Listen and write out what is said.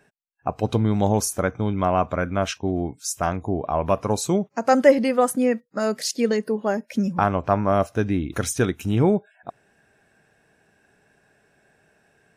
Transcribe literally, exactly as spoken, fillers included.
a potom ju mohol stretnúť, mala prednášku v stánku Albatrosu. A tam tehdy vlastne křtili túhle knihu. Áno, tam vtedy krstili knihu.